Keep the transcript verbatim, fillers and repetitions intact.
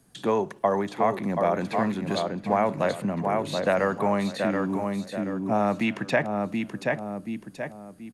scope are we talking about in terms of just wildlife numbers that are going to uh, be protected? Uh, be protect. Uh, be protect. Uh, be